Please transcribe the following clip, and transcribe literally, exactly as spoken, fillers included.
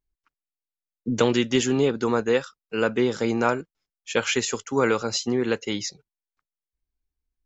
Dans des déjeuners hebdomadaires, l'abbé Raynal cherchait surtout à leur insinuer l'athéisme.